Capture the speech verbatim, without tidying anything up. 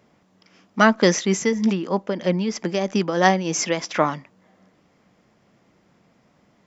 Marcus recently opened a new Spaghetti Bolognese restaurant